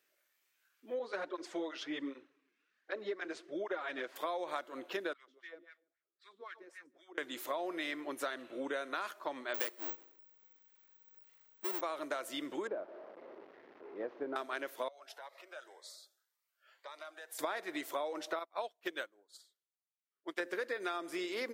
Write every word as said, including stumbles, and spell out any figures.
Mose hat uns vorgeschrieben, wenn jemandes Bruder eine Frau hat und kinderlos stirbt, so soll dessen Bruder die Frau nehmen und seinem Bruder Nachkommen erwecken. Nun waren da sieben Brüder. Der erste nahm eine Frau und starb kinderlos. Dann nahm der zweite die Frau und starb auch kinderlos. Und der dritte nahm sie eben